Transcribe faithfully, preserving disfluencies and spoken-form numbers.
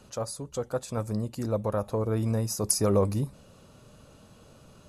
czasu czekać na wyniki laboratoryjnej socjologii?